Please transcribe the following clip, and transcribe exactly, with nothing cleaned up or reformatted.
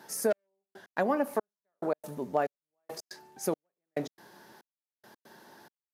So I want to first start with like what, so what image